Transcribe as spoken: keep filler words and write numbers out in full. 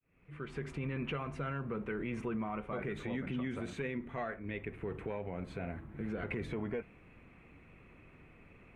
for sixteen inch on center, but they're easily modified. Okay, so you can use the same part and make it for twelve on center. Exactly. Okay, so we got